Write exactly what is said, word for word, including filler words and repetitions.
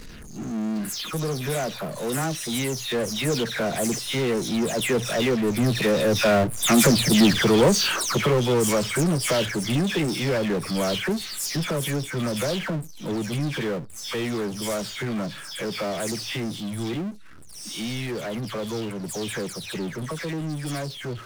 Чтобы разбираться, у нас есть дедушка Алексея и отец Олега и Дмитрия, это Антон Сергеевич Крылов, у которого было два сына, старший Дмитрий и Олег младший. И, соответственно, дальше у Дмитрия появилось два сына, это Алексей и Юрий. И они продолжили, получается, в третьем поколении династию.